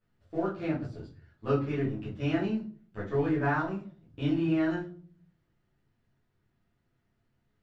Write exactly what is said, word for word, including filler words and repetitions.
Four campuses located in Kittanning, Petrolia Valley, Indiana,